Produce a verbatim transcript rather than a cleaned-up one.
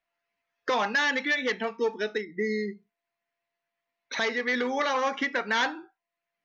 ก่อนหน้านี้ก็ยังเห็นทำตัวปกติดีใครจะไปรู้เราว่าคิดแบบนั้น